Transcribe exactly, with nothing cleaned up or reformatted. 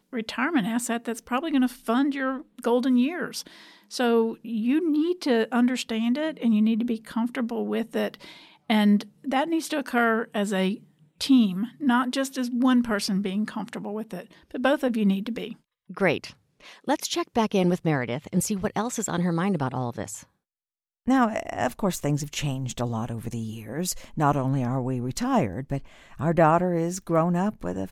retirement asset that's probably going to fund your golden years. So you need to understand it and you need to be comfortable with it. And that needs to occur as a team, not just as one person being comfortable with it, but both of you need to be. Great. Let's check back in with Meredith and see what else is on her mind about all of this. Now, of course, things have changed a lot over the years. Not only are we retired, but our daughter is grown up with a